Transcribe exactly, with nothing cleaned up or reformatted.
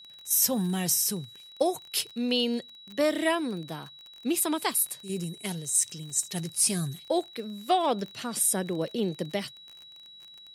sommarsol. Och min berömda midsommarfest. Det är din älsklingstradition. Och vad passar då inte bättre